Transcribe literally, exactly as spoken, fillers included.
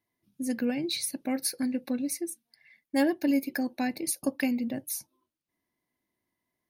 The Grange supports only policies, never political parties or candidates.